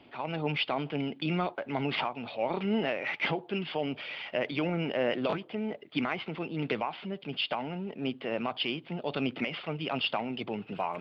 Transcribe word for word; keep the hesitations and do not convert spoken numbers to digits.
herum standen immer, man muss sagen, Horden, äh, Gruppen von äh, jungen äh, Leuten, die meisten von ihnen bewaffnet mit Stangen, mit äh, Macheten oder mit Messern, die an Stangen gebunden waren.